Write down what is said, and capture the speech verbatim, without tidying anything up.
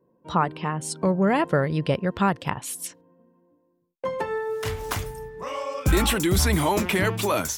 podcasts, or wherever you get your podcasts. Introducing Home Care Plus,